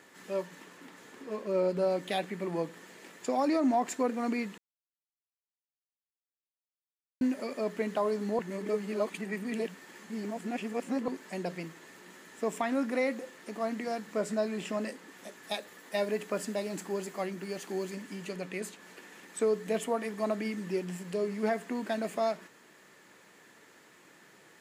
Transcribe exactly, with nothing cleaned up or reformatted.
uh, uh, the cat people work. So all your mock score is going to be uh, uh, print out is more end up in. So final grade according to your percentile will show an average percentile and scores according to your scores in each of the tests. So that's what is gonna be there. This is the, you have to kind of uh,